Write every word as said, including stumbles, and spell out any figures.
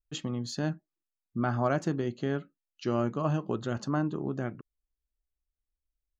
می‌نویسه مهارت بیکر جایگاه قدرتمند او در